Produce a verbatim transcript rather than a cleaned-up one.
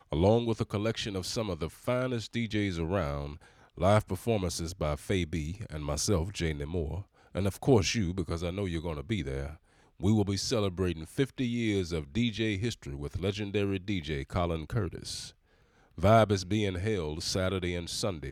along with a collection of some of the finest D Js around, live performances by Faye B and myself, Jay Nemore, and of course you, because I know you're going to be there. We will be celebrating fifty years of D J history with legendary D J Colin Curtis. Vibe is being held Saturday and Sunday,